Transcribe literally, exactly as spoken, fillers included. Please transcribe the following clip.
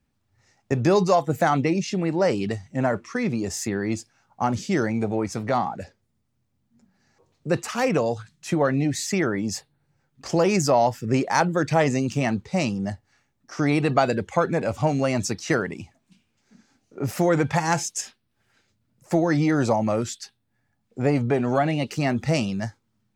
It builds off the foundation we laid in our previous series on hearing the voice of God. The title to our new series plays off the advertising campaign created by the Department of Homeland Security. For the past four years almost, they've been running a campaign